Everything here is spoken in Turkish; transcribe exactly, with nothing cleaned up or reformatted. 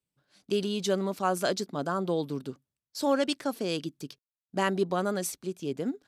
Deliği canımı fazla acıtmadan doldurdu. Sonra bir kafeye gittik. Ben bir banana split yedim,